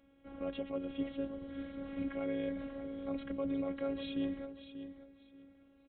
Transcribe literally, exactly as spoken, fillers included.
La acea fază fixă în care am scăpat din marcaj și